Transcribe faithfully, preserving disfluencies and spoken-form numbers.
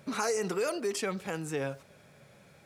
High-End-Röhrenbildschirmfernseher.